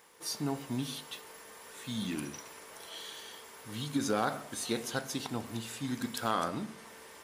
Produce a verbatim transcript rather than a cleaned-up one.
Jetzt noch nicht viel. Wie gesagt, bis jetzt hat sich noch nicht viel getan.